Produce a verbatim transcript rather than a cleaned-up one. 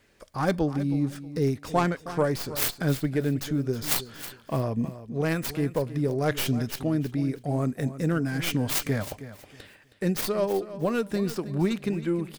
I believe a climate crisis as we get into this um, landscape of the election that's going to be on an international scale. And so one of the things that we can do